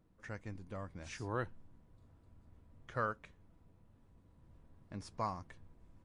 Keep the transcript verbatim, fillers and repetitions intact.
Trek Into Darkness. Sure. Kirk and Spock